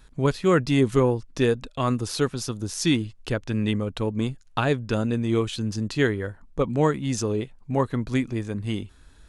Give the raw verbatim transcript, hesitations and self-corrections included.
What your D'Ivril did on the surface of the sea, Captain Nemo told me, I've done in the ocean's interior, but more easily, more completely than he.